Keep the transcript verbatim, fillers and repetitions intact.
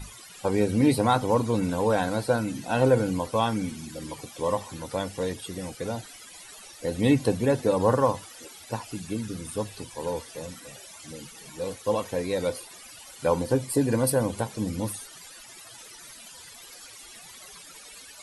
طب يا زميلي، سمعت برضو ان هو يعني مثلا اغلب المطاعم، لما كنت بروح المطاعم فرايد تشيكن وكده، يا زميلي التتبيله بتبقى بره تحت الجلد بالظبط وخلاص، فاهم يعني؟ لو الطبقه الخارجيه بس، لو مسكت صدر مثلا وفتحته من النص.